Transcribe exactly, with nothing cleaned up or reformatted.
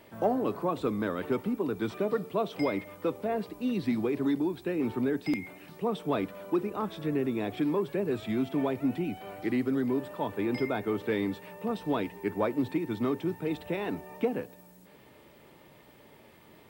All across America, people have discovered Plus White, the fast, easy way to remove stains from their teeth. Plus White, with the oxygenating action most dentists use to whiten teeth. It even removes coffee and tobacco stains. Plus White, it whitens teeth as no toothpaste can. Get it.